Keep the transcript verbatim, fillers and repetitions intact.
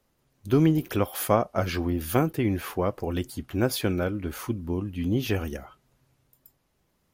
Dominique Lorfa a joué vingt et une fois pour l'équipe nationale de football du Nigeria.